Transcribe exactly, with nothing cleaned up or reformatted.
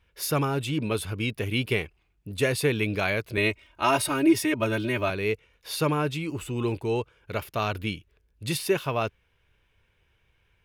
سماجی مذہبی تحریکیں جیسے لنگایت نے آسانی سے بدلنے والے سماجی اصولوں کو رفتار دی جس سے خواتین